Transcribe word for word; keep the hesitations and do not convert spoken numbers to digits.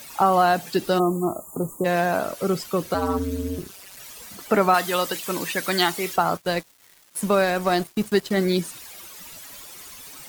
ale přitom prostě Rusko tam provádělo teď už jako nějaký pátek svoje vojenské cvičení